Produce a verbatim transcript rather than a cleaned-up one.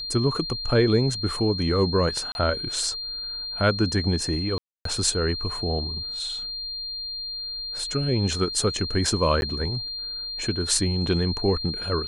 to look at the palings before the Obrights' house had the dignity of necessary performance. Strange that such a piece of idling should have seemed an important heresy.